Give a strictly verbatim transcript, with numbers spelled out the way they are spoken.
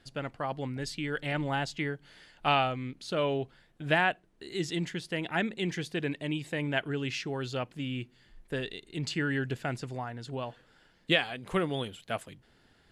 has been a problem this year and last year. Um, so that is interesting. I'm interested in anything that really shores up the the interior defensive line as well. Yeah, and Quinnen Williams was definitely